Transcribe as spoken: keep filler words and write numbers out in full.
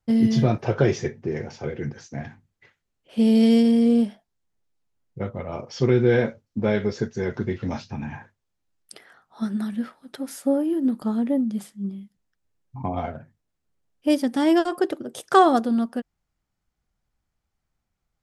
え一番ー、高い設定がされるんですね。へえ。だから、それでだいぶ節約できましたね。あ、なるほど。そういうのがあるんですね。はい。え、じゃあ大学ってこと、期間はどのくらい